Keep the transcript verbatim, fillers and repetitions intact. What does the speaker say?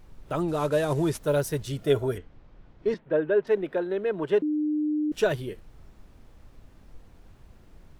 तंग आ गया हूँ इस तरह से जीते हुए। इस दलदल से निकलने में मुझे चाहिए।